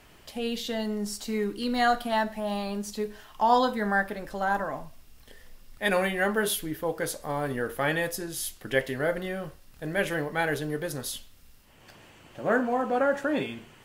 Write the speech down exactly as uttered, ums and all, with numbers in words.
to email campaigns, to all of your marketing collateral. And owning your numbers, we focus on your finances, projecting revenue, and measuring what matters in your business. To learn more about our training,